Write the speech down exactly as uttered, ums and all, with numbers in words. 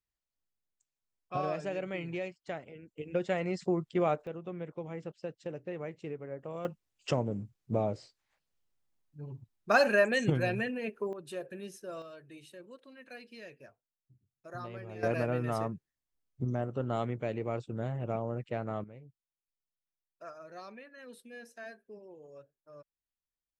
और हाँ वैसे ये अगर मैं भी है। इंडिया चा, इंडो चाइनीज फूड की बात करूँ तो मेरे को भाई सबसे अच्छे लगता है भाई चिली पटेटो और चाउमिन, बस। हम्म। भाई रेमेन, हम्म। रेमेन एक वो जापानीज डिश है, वो तूने ट्राई किया है क्या? नहीं रामेन भाई या यार, मैंने तो रेमेन ऐसे। नाम मैंने तो नाम ही पहली बार सुना है, रावण क्या नाम है? अ, रामेन है, उसमें शायद वो